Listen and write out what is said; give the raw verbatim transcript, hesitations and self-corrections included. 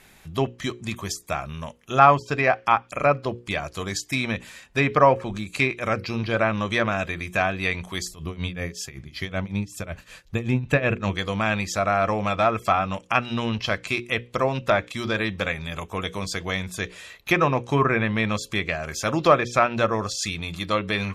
doppio di quest'anno. L'Austria ha raddoppiato le stime dei profughi che raggiungeranno via mare l'Italia in questo duemilasedici. La ministra dell'Interno, che domani sarà a Roma da Alfano, annuncia che è pronta a chiudere il Brennero, con le conseguenze che non occorre nemmeno spiegare. Saluto Alessandro Orsini, gli do il benvenuto.